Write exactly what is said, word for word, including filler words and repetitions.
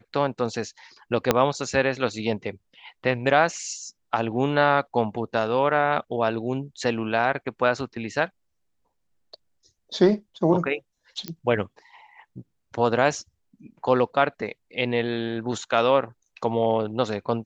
Entonces, lo que vamos a hacer es lo siguiente. ¿Tendrás alguna computadora o algún celular que puedas utilizar? Sí, seguro. Ok. Sí. Bueno, podrás colocarte en el buscador, como, no sé, con,